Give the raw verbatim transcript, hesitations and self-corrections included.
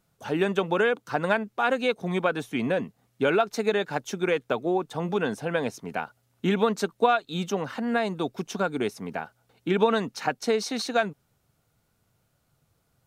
관련 정보를 가능한 빠르게 공유받을 수 있는 연락체계를 갖추기로 했다고 정부는 설명했습니다. 일본 측과 이중 한 라인도 구축하기로 했습니다. 일본은 자체 실시간